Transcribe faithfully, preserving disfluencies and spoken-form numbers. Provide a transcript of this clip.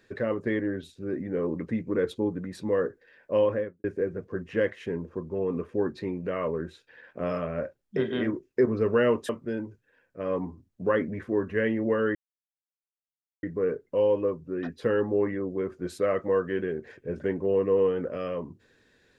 the commentators, the, you know, the people that's supposed to be smart, all have this as a projection for going to fourteen dollars. Uh, mm-hmm. it, it, it was around something um, right before January, but all of the turmoil with the stock market and has been going on, um,